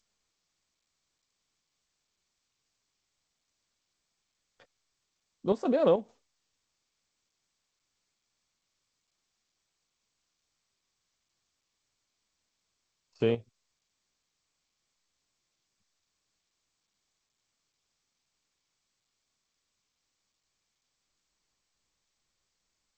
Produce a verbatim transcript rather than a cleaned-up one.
Não sabia, não. Sim.